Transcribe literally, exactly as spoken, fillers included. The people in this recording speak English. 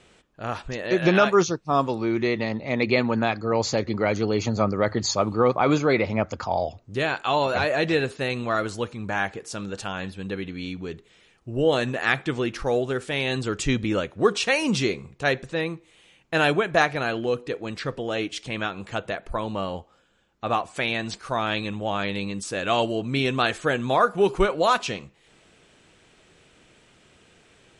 Uh, man, the, the numbers I, are convoluted, and, and again, when that girl said congratulations on the record sub growth, I was ready to hang up the call. Yeah, oh, I, I did a thing where I was looking back at some of the times when W W E would, one, actively troll their fans, or two, be like, we're changing, type of thing. And I went back and I looked at when Triple H came out and cut that promo about fans crying and whining and said, oh, well, me and my friend Mark will quit watching.